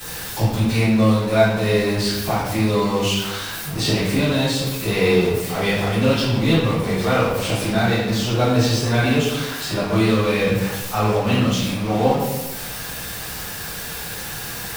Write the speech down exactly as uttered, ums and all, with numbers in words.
compitiendo en grandes partidos de selecciones, eh, habiéndolo hecho muy bien, porque claro, pues al final en esos grandes escenarios se le ha podido ver algo menos, y luego